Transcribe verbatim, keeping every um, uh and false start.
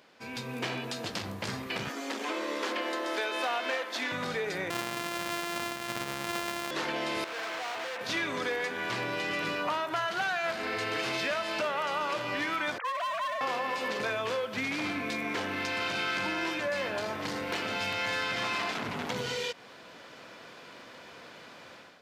Since I met Judy, since I met Judy, all my life just a beautiful melody. Ooh, yeah.